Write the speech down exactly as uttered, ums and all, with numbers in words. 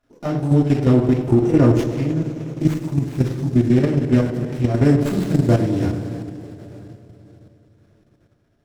Agro-Tegaueko erauzkin, hizkuntza eskubideen behatokiaren zuzendaria.